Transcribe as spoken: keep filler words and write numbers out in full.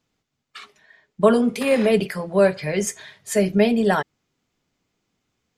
Volunteer medical workers save many lives.